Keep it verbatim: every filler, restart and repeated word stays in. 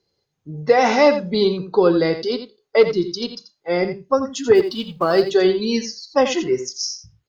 They have been collated, edited, and punctuated by Chinese specialists.